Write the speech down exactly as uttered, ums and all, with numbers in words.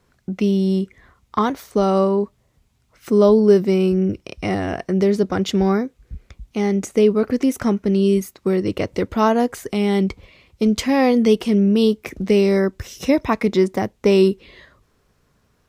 the Aunt Flo, Flo Living, uh, and there's a bunch more. And they work with these companies where they get their products, and in turn, they can make their care packages that they